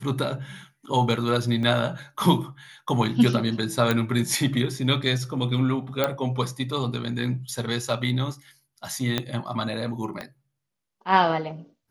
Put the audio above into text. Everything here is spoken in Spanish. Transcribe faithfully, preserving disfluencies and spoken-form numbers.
fruta o verduras ni nada, como, como yo también pensaba en un principio, sino que es como que un lugar con puestitos donde venden cerveza, vinos, así a manera de gourmet. Ah, vale.